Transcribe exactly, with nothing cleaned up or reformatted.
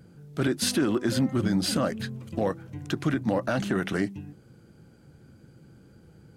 but it still isn't within sight, or, to put it more accurately,